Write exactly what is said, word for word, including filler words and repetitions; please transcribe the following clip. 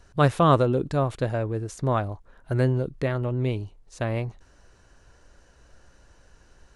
My father looked after her with a smile, and then looked down on me, saying,